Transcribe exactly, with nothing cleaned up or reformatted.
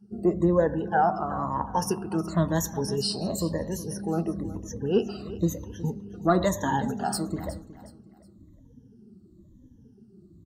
They, they will be uh, uh, occipital transverse position, so that this is going to be its weight, its widest diameter. So take it.